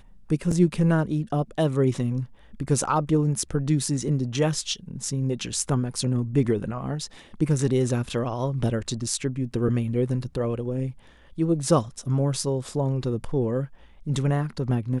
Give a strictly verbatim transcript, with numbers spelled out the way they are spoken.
Because you cannot eat up everything, because opulence produces indigestion, seeing that your stomachs are no bigger than ours, because it is, after all, better to distribute the remainder than to throw it away, you exalt a morsel flung to the poor into an act of magnificence.